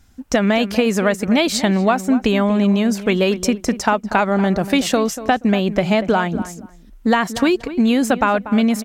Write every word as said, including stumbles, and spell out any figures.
The May case resignation wasn't the only news related to top government officials that made the headlines. Last week, news about Minister